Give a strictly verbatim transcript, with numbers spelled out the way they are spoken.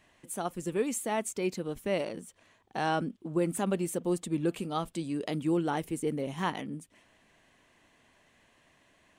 Itself is a very sad state of affairs um, when somebody's supposed to be looking after you and your life is in their hands.